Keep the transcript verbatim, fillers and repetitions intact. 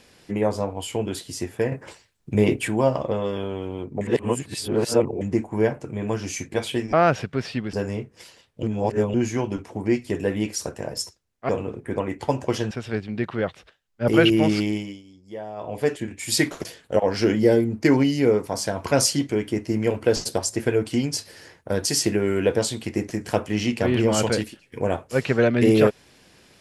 les meilleures inventions de ce qui s'est fait. Mais tu vois, euh, bon, peut-être aujourd'hui, c'est ça, une découverte, mais moi je suis persuadé Ah, c'est possible que dans les aussi. années, on est en mesure de prouver qu'il y a de la vie extraterrestre. Ah, Dans le- que dans les trente prochaines. ça, ça va être une découverte. Mais après, je pense. Et il y a, en fait, tu sais, que- alors je, il y a une théorie, euh, enfin c'est un principe euh, qui a été mis en place par Stephen Hawking. Euh, tu sais, c'est le, la personne qui était tétraplégique, un Oui, je me brillant rappelle. scientifique. Voilà. Ouais, qu'il y avait la maladie de Et Charcot.